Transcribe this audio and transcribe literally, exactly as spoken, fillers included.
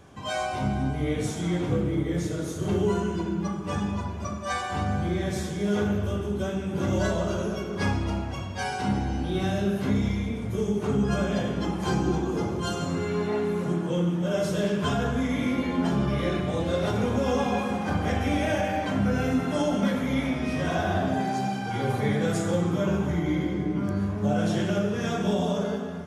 Ni es cielo ni es azul, ni es cierto tu candor, ni al fin tu juventud. Tú compras el jardín y el bote de rubor que tiembla en tus mejillas y ojeras con jardín para llenar de amor